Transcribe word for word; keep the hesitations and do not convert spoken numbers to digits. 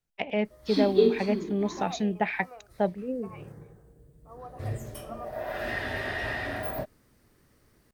إيحاءات كده وحاجات في النُص عشان تضحّك، طَب ليه؟ هو ده تأثير غلط على